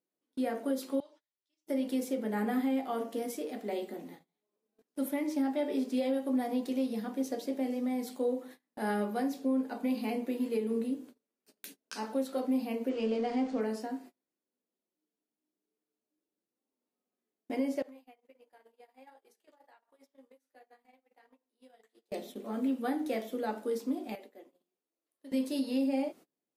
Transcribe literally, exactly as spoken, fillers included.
कि आपको इसको किस तरीके से बनाना है और कैसे अप्लाई करना है। तो फ्रेंड्स, यहाँ पे अब इस डीआईवाई को बनाने के लिए यहाँ पे सबसे पहले मैं इसको वन स्पून अपने हैंड पे ही ले लूंगी। आपको इसको अपने हैंड पे ले लेना है थोड़ा सा। मैंने इसे अपने हैंड पे निकाल लिया है और इसके बाद आपको इसमें मिक्स करना है विटामिन ई ऑयल की कैप्सूल। ओनली वन कैप्सूल आपको इसमें ऐड करनी है। तो देखिए, ये है